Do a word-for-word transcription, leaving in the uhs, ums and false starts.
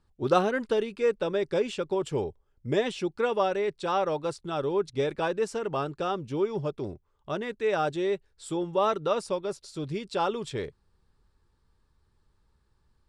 ઉદાહરણ તરીકે, તમે કહી શકો છો, 'મેં શુક્રવારે ચાર ઓગસ્ટના રોજ ગેરકાયદેસર બાંધકામ જોયું હતું અને તે આજે, સોમવાર દસ ઓગસ્ટ સુધી ચાલુ છે'.